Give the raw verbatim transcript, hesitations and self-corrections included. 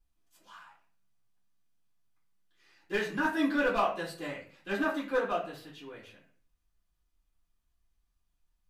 Fly. There's nothing good about this day. There's nothing good about this situation.